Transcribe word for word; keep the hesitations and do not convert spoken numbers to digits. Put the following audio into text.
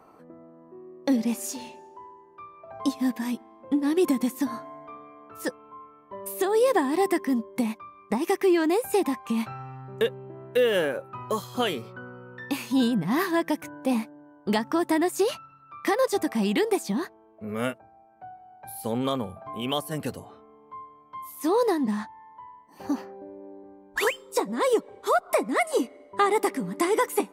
嬉しい。やばい、涙出そう。そそういえば新くんって大学よねん生だっけ？えええ、はい。いいな、若くって。学校楽しい？彼女とかいるんでしょ？めそんなのいませんけど。そうなんだ。ほほっじゃないよ。ほって何？新くんは大学生。